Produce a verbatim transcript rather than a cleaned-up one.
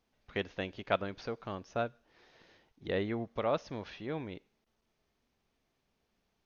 Porque eles têm que ir cada um ir pro seu canto, sabe? E aí o próximo filme.